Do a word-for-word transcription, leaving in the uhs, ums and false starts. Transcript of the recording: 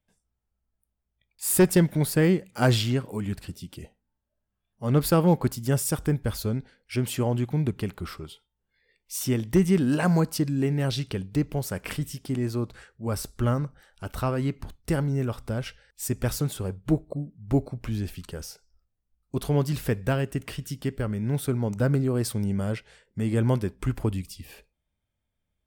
Septième conseil, agir au lieu de critiquer. En observant au quotidien certaines personnes, je me suis rendu compte de quelque chose. Si elles dédiaient la moitié de l'énergie qu'elles dépensent à critiquer les autres ou à se plaindre, à travailler pour terminer leurs tâches, ces personnes seraient beaucoup, beaucoup plus efficaces. Autrement dit, le fait d'arrêter de critiquer permet non seulement d'améliorer son image, mais également d'être plus productif.